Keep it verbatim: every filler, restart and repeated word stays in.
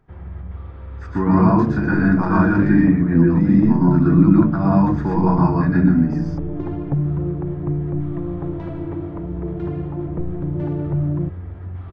Throughout the entire day we will be on the lookout for our enemies.